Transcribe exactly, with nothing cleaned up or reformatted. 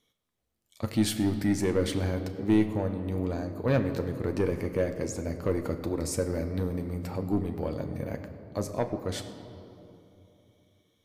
A kisfiú tíz éves lehet, vékony, nyúlánk, olyan, mint amikor a gyerekek elkezdenek karikatúraszerűen nőni, mintha gumiból lennének. Az apuka